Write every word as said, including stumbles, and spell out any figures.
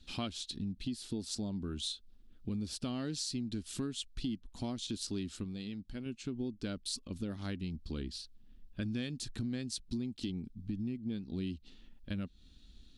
hushed in peaceful slumbers, when the stars seemed to first peep cautiously from the impenetrable depths of their hiding place, and then to commence blinking benignantly and